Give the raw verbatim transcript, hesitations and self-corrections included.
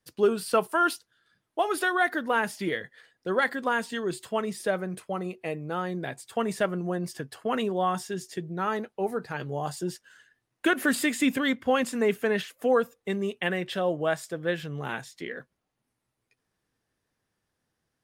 Blues. So first, what was their record last year? The record last year was twenty-seven, twenty, and nine. That's twenty-seven wins to twenty losses to nine overtime losses. Good for sixty-three points, and they finished fourth in the N H L West Division last year.